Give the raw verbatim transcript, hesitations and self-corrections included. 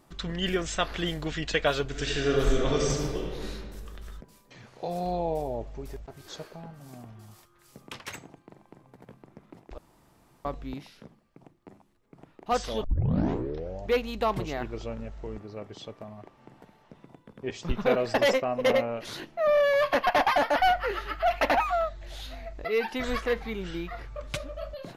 tu milion saplingów i czeka, żeby to się rozrosło. O, pójdę zabić szapana. Robisz? Chodź tu! Biegnij do mnie! Możliwe, że nie pójdę zabić szatana. Jeśli teraz dostanę... Ci wyślę filmik.